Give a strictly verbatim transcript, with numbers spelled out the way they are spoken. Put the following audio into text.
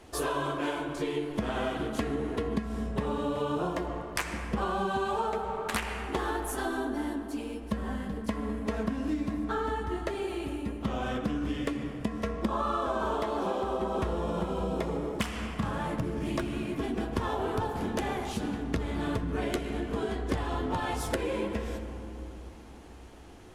Semantic Platitude. Oh, oh, not some empty platitude. I believe, I believe, I believe. Oh, I believe in the power of connection when I'm brave and put down my screen.